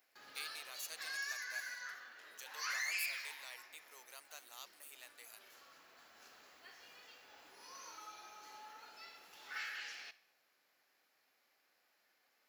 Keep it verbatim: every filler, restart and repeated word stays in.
ਇਹ ਨਿਰਾਸ਼ਾਜਨਕ ਲੱਗਦਾ ਹੈ ਜਦੋਂ ਗਾਹਕ ਸਾਡੇ ਲਾਇਲਟੀ ਪ੍ਰੋਗਰਾਮ ਦਾ ਲਾਭ ਨਹੀਂ ਲੈਂਦੇ ਹਨ।